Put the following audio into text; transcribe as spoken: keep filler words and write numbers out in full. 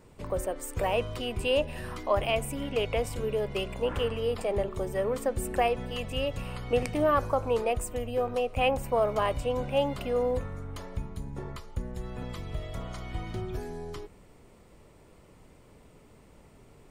को सब्सक्राइब कीजिए और ऐसी ही लेटेस्ट वीडियो देखने के लिए चैनल को ज़रूर सब्सक्राइब कीजिए। मिलती हूँ आपको अपनी नेक्स्ट वीडियो में। Thanks for watching. Thank you.